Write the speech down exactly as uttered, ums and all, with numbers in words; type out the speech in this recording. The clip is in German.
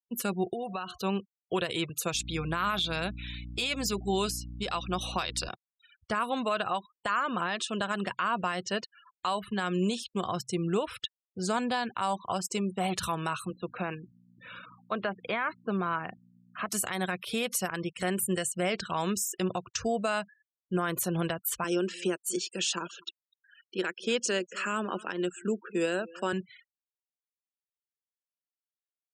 zur Beobachtung oder eben zur Spionage ebenso groß wie auch noch heute. Darum wurde auch damals schon daran gearbeitet, Aufnahmen nicht nur aus dem Luft, sondern auch aus dem Weltraum machen zu können. Und das erste Mal hat es eine Rakete an die Grenzen des Weltraums im Oktober neunzehnhundertzweiundvierzig geschafft. Die Rakete kam auf eine Flughöhe von